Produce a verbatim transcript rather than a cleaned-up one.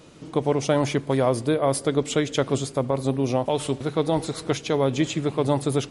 Szybko poruszają się pojazdy, a z tego przejścia korzysta bardzo dużo osób wychodzących z kościoła, dzieci wychodzące ze szkoły.